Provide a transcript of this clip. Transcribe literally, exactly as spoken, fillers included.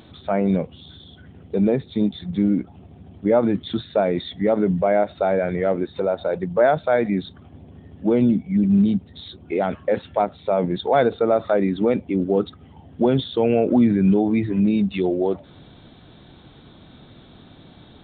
sign us. The next thing to do, we have the two sides. We have the buyer side and you have the seller side. The buyer side is when you need an expert service, while the seller side is when a what when someone who is a novice needs your what